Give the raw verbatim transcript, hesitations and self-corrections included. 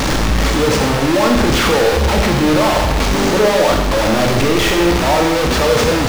With one control, I could do it all. What do I want? I want navigation, audio, telephone,